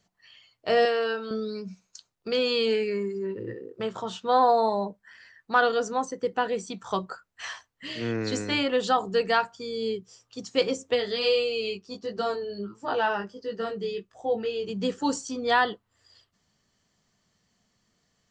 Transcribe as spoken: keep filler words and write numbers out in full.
Euh, mais, mais franchement, malheureusement, c'était pas réciproque. Tu Hmm. sais, le genre de gars qui, qui te fait espérer, qui te donne, voilà, qui te donne des promesses, des, des faux signaux.